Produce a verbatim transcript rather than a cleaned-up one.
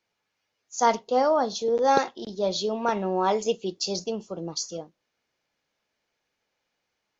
Cerqueu ajuda i llegiu manuals i fitxers d'informació.